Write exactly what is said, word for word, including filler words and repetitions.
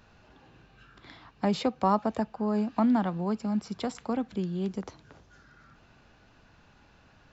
А еще папа такой, он на работе, он сейчас скоро приедет.